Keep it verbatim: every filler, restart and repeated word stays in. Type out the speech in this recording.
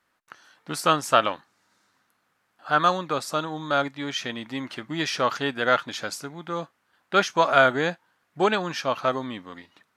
دوستان سلام. هممون داستان اون مردی رو شنیدیم که روی شاخه درخت نشسته بود و داشت با اره بن اون شاخه رو میبرید.